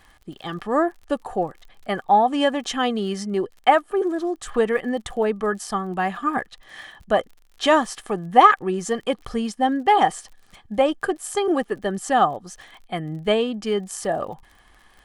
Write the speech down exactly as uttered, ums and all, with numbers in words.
The emperor, the court, and all the other Chinese knew every little twitter in the toy bird song by heart. But just for that reason it pleased them best. They could sing with it themselves, and they did so.